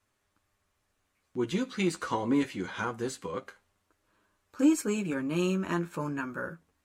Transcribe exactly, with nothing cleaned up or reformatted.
Would you please call me if you have this book? Please leave your name and phone number.